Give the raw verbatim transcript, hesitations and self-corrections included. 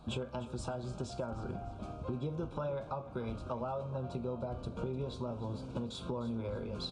emphasizes discovery. We give the player upgrades, allowing them to go back to previous levels and explore new areas.